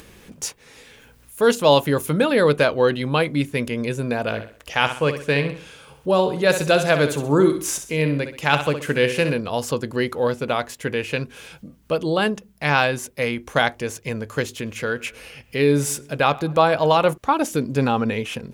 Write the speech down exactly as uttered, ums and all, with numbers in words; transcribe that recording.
First of all, if you're familiar with that word, you might be thinking, isn't that a Catholic thing? Well, yes, it does have its roots in the Catholic tradition and also the Greek Orthodox tradition, but Lent as a practice in the Christian church is adopted by a lot of Protestant denominations.